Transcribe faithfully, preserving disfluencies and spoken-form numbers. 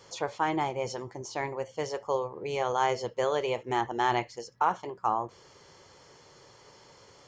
for finitism concerned with physical realizability of mathematics is often called